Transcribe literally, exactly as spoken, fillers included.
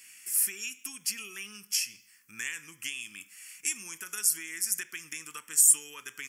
efeito de lente, né, no game. E muitas das vezes, dependendo da pessoa, dependendo